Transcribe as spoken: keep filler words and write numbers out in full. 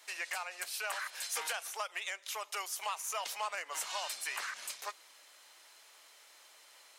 you got on your shelf. So just let me introduce myself. My name is Humpty.